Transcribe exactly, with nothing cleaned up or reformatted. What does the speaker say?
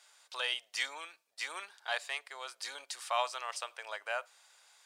play Dune, Dune, I think it was Dune two thousand or something like that.